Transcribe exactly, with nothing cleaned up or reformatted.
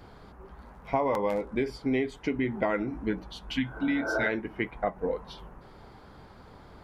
However, this needs to be done with strictly scientific approach.